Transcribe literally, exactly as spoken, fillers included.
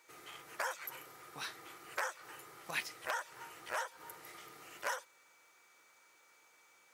What? What?